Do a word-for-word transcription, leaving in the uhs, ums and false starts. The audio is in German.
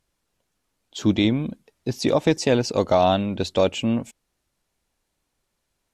Zudem ist sie offizielles Organ des deutschen